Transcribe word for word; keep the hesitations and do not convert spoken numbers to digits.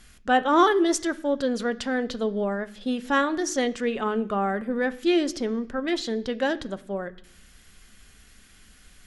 But on Mister Fulton's return to the wharf, he found a sentry on guard who refused him permission to go to the fort.